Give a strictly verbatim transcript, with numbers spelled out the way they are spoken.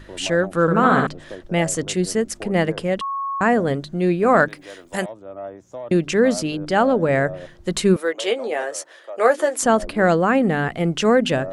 Hampshire, Vermont, Massachusetts, Connecticut, Island, New York, Pennsylvania, New Jersey, Delaware, the two Virginias, North and South Carolina, and Georgia